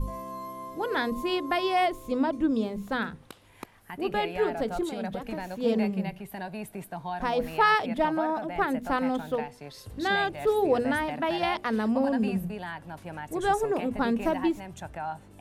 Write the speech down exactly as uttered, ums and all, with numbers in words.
Wonante bɛyɛ sima du miɛnsa. Hát igen, járatok napot kívánok mindenkinek, hiszen a víztiszta harmóniáért a Varga Bence, Takács András és Schneider Szilveszter Ferenc. Ma van a vízvilágnapja március huszonkettedikén, de hát nem csak a